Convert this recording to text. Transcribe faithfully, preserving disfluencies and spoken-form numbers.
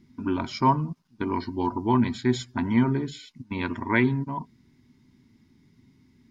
El blasón de los Borbones Españoles ni el Reino